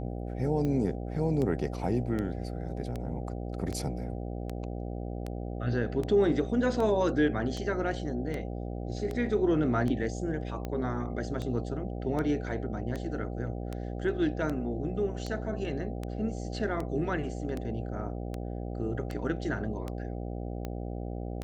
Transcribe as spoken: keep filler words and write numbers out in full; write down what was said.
회원 회원으로 이렇게 가입을 해서 해야 되잖아요. 그, 그렇지 않나요? 맞아요. 보통은 이제 혼자서들 많이 시작을 하시는데 실질적으로는 많이 레슨을 받거나 말씀하신 것처럼 동아리에 가입을 많이 하시더라고요. 그래도 일단 뭐 운동을 시작하기에는 테니스채랑 공만 있으면 되니까 그렇게 어렵진 않은 것 같아요.